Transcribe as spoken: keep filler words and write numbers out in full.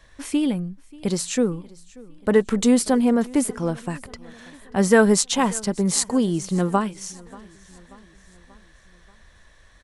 Feeling, it is true, but it produced on him a physical effect, as though his chest had been squeezed in a vice.